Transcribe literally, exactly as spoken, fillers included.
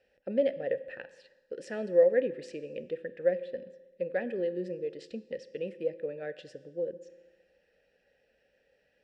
A minute might have passed, but the sounds were already receding in different directions, and gradually losing their distinctness beneath the echoing arches of the woods.